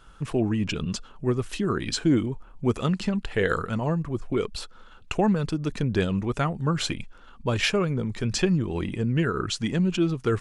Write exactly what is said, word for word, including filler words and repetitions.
Full regions were the Furies who, with unkempt hair and armed with whips, tormented the condemned without mercy by showing them continually in mirrors the images of their